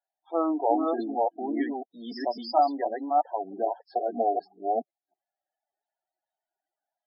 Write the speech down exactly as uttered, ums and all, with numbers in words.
香港政府要二十三日投入服務。